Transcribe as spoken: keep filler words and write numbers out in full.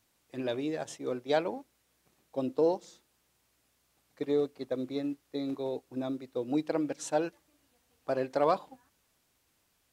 en la vida ha sido el diálogo con todos. Creo que también tengo un ámbito muy transversal para el trabajo.